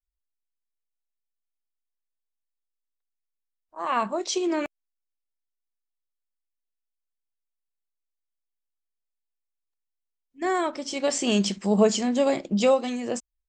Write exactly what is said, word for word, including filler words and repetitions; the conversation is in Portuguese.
Ah, rotina, né? Não, que eu digo assim, tipo, rotina de orga- de organização.